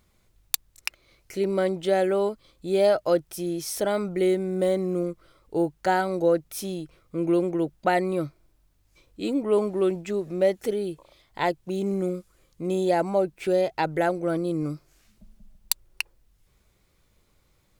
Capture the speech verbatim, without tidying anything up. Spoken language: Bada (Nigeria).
Kilimanjaro ye oti sramblemenu oka ngoti nglonglo kpanio. Inglonglo jub metri akpinu ni yamochwe ablangloninu.